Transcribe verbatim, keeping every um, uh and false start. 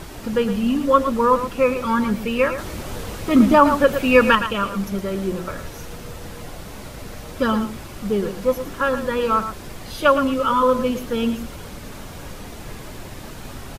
But do you want the world to carry on in fear? Then don't put fear back out into the universe. Don't do it. Just because they are showing you all of these things,